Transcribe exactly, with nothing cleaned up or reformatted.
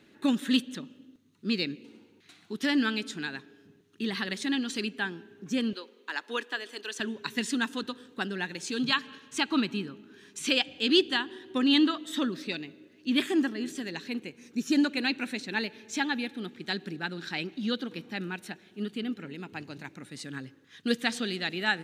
conflicto. Miren, ustedes no han hecho nada y las agresiones no se evitan yendo a la puerta del centro de salud a hacerse una foto cuando la agresión ya se ha cometido. Se evita poniendo soluciones. Y dejen de reírse de la gente, diciendo que no hay profesionales. Se han abierto un hospital privado en Jaén y otro que está en marcha y no tienen problemas para encontrar profesionales. Nuestra solidaridad